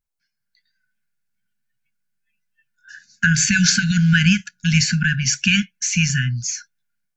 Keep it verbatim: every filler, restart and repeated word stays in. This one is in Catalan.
Al seu segon marit li sobrevisqué sis anys.